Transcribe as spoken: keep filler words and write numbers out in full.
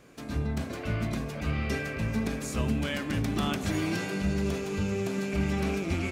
Somewhere in my dreams